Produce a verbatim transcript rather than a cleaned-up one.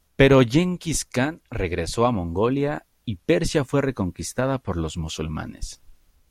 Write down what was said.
Pero Genghis Khan regresó a Mongolia y Persia fue reconquistada por los musulmanes.